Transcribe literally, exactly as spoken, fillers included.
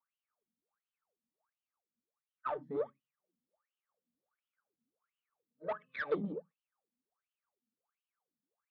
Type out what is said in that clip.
से